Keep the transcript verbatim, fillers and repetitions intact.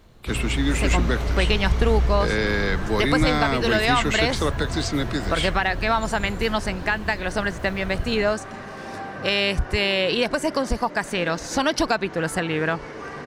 Και στους ίδιους τους συμπαίκτες. Pequeños trucos. Ε, Después hay un capítulo de hombres. Porque para qué vamos a mentir, nos encanta que los hombres estén bien vestidos. Este, y después hay consejos caseros. Son ocho capítulos el libro.